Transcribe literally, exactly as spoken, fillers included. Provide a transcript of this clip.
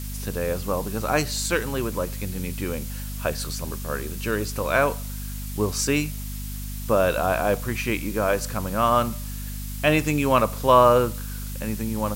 today as well, because I certainly would like to continue doing High School Slumber Party. The jury is still out. We'll see. But I, I appreciate you guys coming on. Anything you want to plug, anything you want to